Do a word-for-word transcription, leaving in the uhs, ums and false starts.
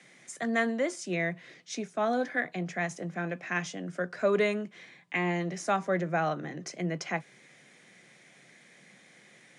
And then this year, she followed her interest and found a passion for coding and software development in the tech